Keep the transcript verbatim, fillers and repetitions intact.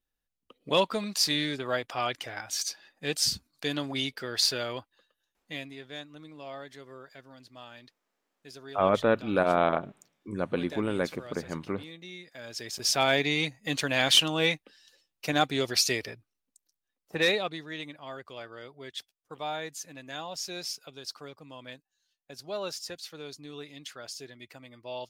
Welcome to the Right Podcast. It's been a week or so, and the event looming large over everyone's mind is the re-election of Avatar, Donald Trump. la, la What that película en la means que, for por us as a ejemplo, community, as a society, internationally, cannot be overstated. Today, I'll be reading an article I wrote, which provides an analysis of this critical moment, as well as tips for those newly interested in becoming involved